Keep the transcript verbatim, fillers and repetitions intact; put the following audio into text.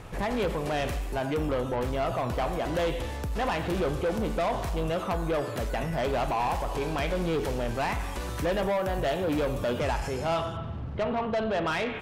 Khá nhiều phần mềm làm dung lượng bộ nhớ còn trống giảm đi. Nếu bạn sử dụng chúng thì tốt, nhưng nếu không dùng là chẳng thể gỡ bỏ và khiến máy có nhiều phần mềm rác. Lenovo nên để người dùng tự cài đặt thì hơn. Trong thông tin về máy,